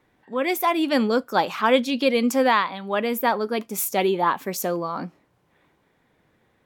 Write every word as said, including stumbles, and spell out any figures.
What does that even look like? How did you get into that? And what does that look like to study that for so long?